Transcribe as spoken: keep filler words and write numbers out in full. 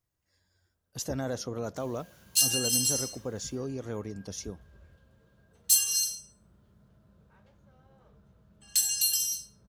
Estan ara sobre la taula els elements de recuperació i reorientació.